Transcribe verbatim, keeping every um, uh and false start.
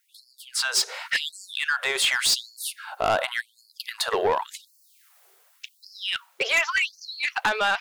How you introduce yourself uh, and your into the world? Usually, I'm a